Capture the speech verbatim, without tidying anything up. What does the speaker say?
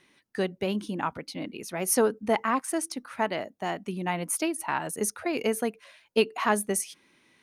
good banking opportunities, right? So the access to credit that the United States has is great. Is like it has this